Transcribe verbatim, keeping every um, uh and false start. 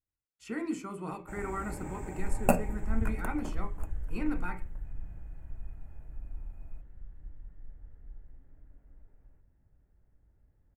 Sharing the shows will help create awareness of both the guests who have taken the time to be on the show and the podcast.